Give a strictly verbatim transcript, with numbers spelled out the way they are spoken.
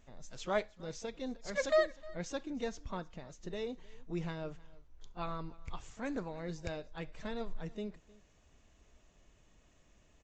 That's right. Our second, our second, our second guest podcast. Today we have um, a friend of ours that I kind of, I think,